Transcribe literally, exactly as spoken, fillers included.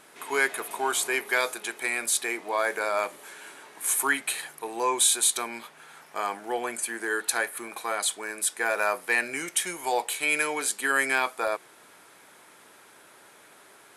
quick. Of course, they've got the Japan statewide uh, freak low system um, rolling through their typhoon class winds. Got a Vanuatu volcano is gearing up. Uh,